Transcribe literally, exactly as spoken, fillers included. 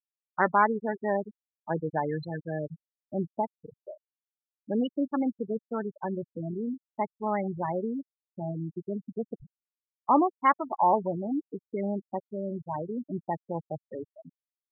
Our bodies are good, our desires are good, and sex is good. When we can come into this sort of understanding, sexual anxiety can begin to dissipate. Almost half of all women experience sexual anxiety and sexual frustration.